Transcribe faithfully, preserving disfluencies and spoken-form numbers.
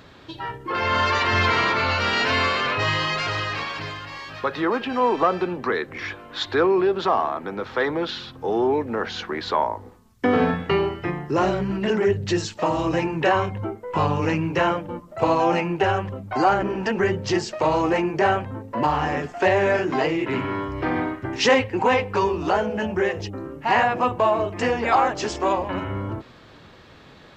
But the original London Bridge still lives on in the famous old nursery song. London Bridge is falling down, falling down, falling down. London Bridge is falling down, my fair lady. Shake and quake, oh London Bridge, have a ball till your arches fall.